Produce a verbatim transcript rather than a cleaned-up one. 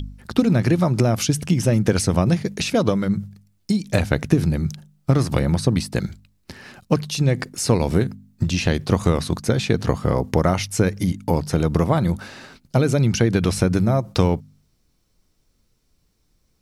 który nagrywam dla wszystkich zainteresowanych świadomym i efektywnym rozwojem osobistym. Odcinek solowy, dzisiaj trochę o sukcesie, trochę o porażce i o celebrowaniu, ale zanim przejdę do sedna, to